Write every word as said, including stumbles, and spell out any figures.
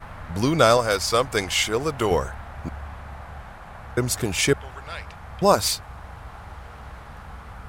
Blue Nile has something she'll adore. Items can ship overnight. Plus,